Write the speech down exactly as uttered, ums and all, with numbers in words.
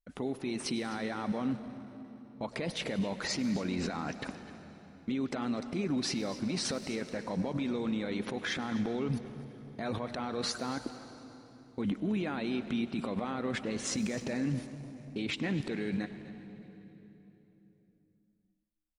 proféciájában a kecskebak szimbolizált. Miután a tírusziak visszatértek a babilóniai fogságból, elhatározták, hogy újjáépítik a várost egy szigeten, és nem törődnek